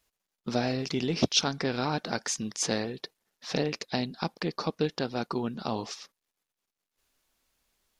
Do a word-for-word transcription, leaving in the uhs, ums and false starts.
Weil die Lichtschranke Radachsen zählt, fällt ein abgekoppelter Waggon auf.